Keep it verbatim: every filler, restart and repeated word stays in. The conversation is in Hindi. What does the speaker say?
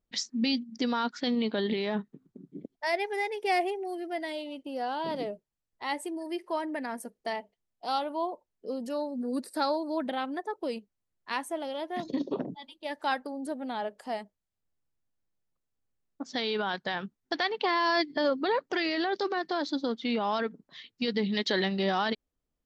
भी दिमाग से नहीं निकल रही है। अरे पता नहीं क्या ही मूवी बनाई हुई थी यार। ऐसी मूवी कौन बना सकता है। और वो जो भूत था वो वो डरावना था कोई। ऐसा लग रहा था पता नहीं क्या कार्टून सा बना रखा है। सही बात है। पता नहीं क्या, अ, मतलब ट्रेलर तो मैं तो ऐसा सोची यार, ये देखने चलेंगे यार।